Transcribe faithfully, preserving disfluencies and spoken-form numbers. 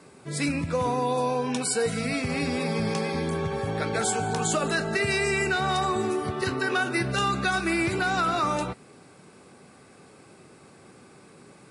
Sin conseguir cambiar su curso al destino y este maldito camino